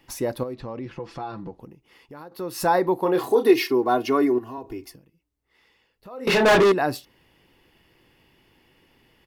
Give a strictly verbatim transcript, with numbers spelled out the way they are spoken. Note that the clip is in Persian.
شخصیت‌های تاریخ رو فهم بکنه یا حتی سعی بکنه خودش رو بر جای اونها بگذاره. تاریخ نبیل از